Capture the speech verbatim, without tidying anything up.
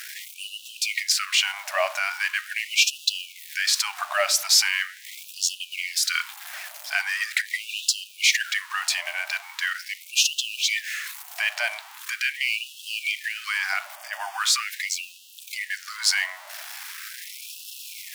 consumption throughout that. They never pretty much they still progress the same as anybody else did. And they competed to restricting protein and it didn't do it. They then they didn't mean I mean really had they were worse off because they were losing